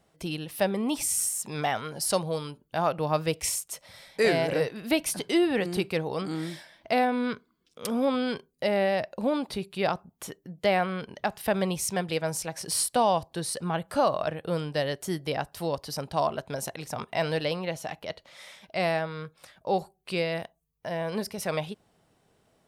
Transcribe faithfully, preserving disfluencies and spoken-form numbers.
till feminismen som hon ja, då har växt ur, eh, växt ur mm. tycker hon. Mm. Um, hon, eh, hon tycker ju att, den, att feminismen blev en slags statusmarkör under tidiga tvåtusentalet, men liksom ännu längre säkert. Um, och eh, nu ska jag se om jag hittar